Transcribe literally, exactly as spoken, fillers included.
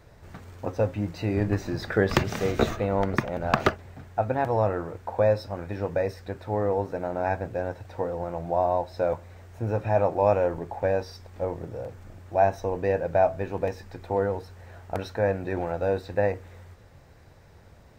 What's up, YouTube? This is Chris with Sage Films, and uh, I've been having a lot of requests on Visual Basic tutorials, and I know I haven't done a tutorial in a while. So since I've had a lot of requests over the last little bit about Visual Basic tutorials, I'll just go ahead and do one of those today.